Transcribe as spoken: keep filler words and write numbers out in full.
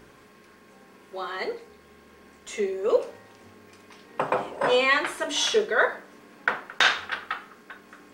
One, two, and some sugar.